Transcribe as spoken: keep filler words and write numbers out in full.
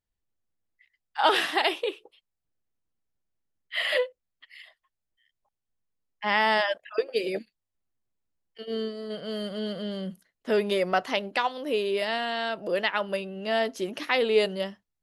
Ờ, đấy. À, thử nghiệm. Ừm, ừm, ừm, ừm. Thử nghiệm mà thành công thì, a, bữa nào mình, ơ, triển khai liền nhỉ?